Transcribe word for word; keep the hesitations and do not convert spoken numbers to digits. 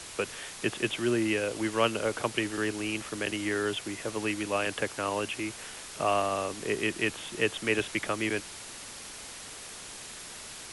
But it's it's really uh, we run a company very lean for many years. We heavily rely on technology. Um, it, it's it's made us become even